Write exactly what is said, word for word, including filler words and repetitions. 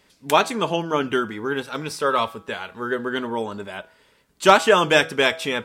Watching the home run derby, we're gonna. I'm gonna start off with that. We're gonna we're gonna roll into that. Josh Allen back-to-back champ.